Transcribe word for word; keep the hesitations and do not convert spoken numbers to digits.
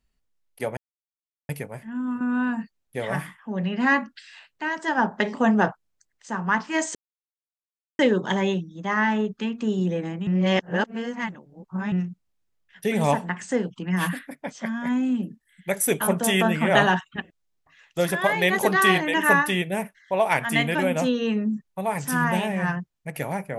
เกี่ยวไหมไม่เกี่ยวไหมเออเกี่ยวไหมค่ะโหนี่ถ้าน่าจะแบบเป็นคนแบบสามารถที่จะสืบอะไรอย่างนี้ได้ได้ดีเลยนะนี่แล้วเรื่องหนูจริงเหรอบริษัทนักสืบดีไหมคะใช่นักสืบคนจีนเอาตัวตนอย่างเงี้ยเหรอของแต่ละโดยเฉใช่พาะเน้นน่าจะได้คนจีนเลยนะคะเน้นคนจีนนะเพราะเราอ่านจีอันนั้นคนนได้ด้วยเนาะจีนเพราะเราอ่านใช่จีนได้อะค่ะ ไม่เกี่ยวว่าเกี่ยว